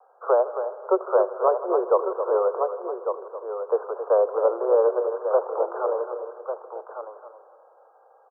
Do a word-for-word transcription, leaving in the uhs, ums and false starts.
Friends, good friends, like you, Doctor Stewart, like you, Doctor Stewart. This was said with a leer of inexpressible cunning, inexpressible cunning.